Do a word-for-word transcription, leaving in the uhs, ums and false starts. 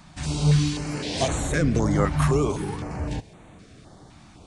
Assemble your crew.